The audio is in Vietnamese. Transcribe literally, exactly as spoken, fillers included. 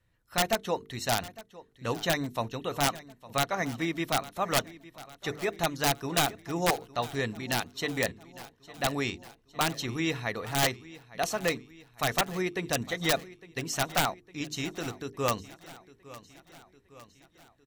khai thác trộm thủy sản, đấu tranh phòng chống tội phạm và các hành vi vi phạm pháp luật, trực tiếp tham gia cứu nạn, cứu hộ tàu thuyền bị nạn trên biển. Đảng ủy, Ban Chỉ huy Hải đội hai đã xác định phải phát huy tinh thần trách nhiệm, tính sáng tạo, ý chí tự lực tự cường.